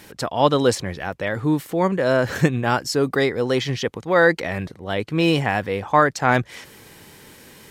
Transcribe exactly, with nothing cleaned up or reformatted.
To all the listeners out there who formed a not so great relationship with work and, like me, have a hard time